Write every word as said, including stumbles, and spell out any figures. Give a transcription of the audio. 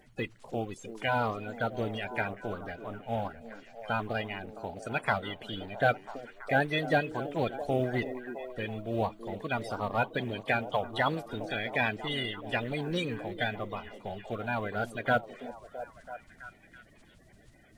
ติดโควิด สิบเก้า นะครับโดยมีอาการป่วยแบบอ่อนๆตามรายงานของสำนักข่าว เอ พี นะครับการยืนยันผลตรวจโควิดเป็นบวกของผู้นำสหรัฐเป็นเหมือนการตอกย้ำถึงสถานการณ์ที่ยังไม่นิ่งของการระบาดของโคโรนาไวรัสนะครับ